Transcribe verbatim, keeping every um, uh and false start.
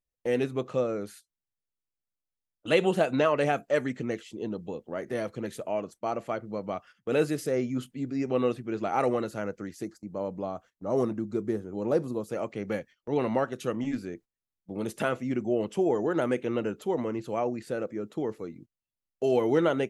And it's because labels have now they have every connection in the book, right? They have connection to all the Spotify people, blah, blah. But let's just say you, you be one of those people that's like, I don't want to sign a three sixty, blah, blah, blah. You know, I want to do good business. Well, the labels are going to say, okay, bet, we're going to market your music. But when it's time for you to go on tour, we're not making none of the tour money. So how we set up your tour for you? Or we're not